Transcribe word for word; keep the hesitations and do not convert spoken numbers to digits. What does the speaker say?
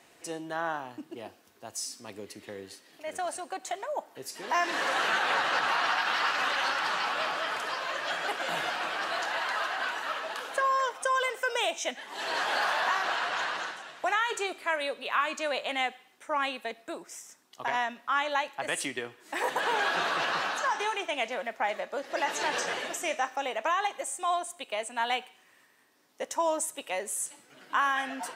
And, uh, yeah, that's my go-to curries. It's also good to know. It's good. Um... it's, all, it's all information. Um, when I do karaoke, I do it in a private booth. Okay. Um, I like I bet you do. It's not the only thing I do in a private booth, but let's not we'll save that for later. But I like the small speakers and I like the tall speakers. And